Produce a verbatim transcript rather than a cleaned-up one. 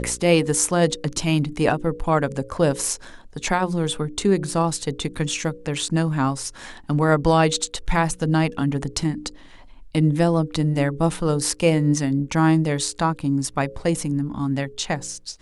Next day, the sledge attained the upper part of the cliffs. The travelers were too exhausted to construct their snow house and were obliged to pass the night under the tent, enveloped in their buffalo skins and drying their stockings by placing them on their chests.